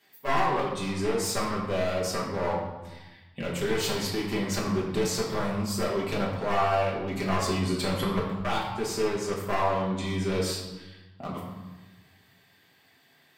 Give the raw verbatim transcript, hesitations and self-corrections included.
follow Jesus, some of the, some, well, you know, traditionally speaking, some of the disciplines that we can apply, we can also use the term, some of the practices of following Jesus. Um,